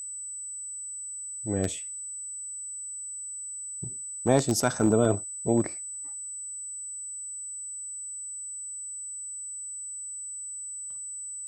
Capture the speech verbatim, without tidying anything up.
ماشي. ماشي نسخن دماغنا، قول.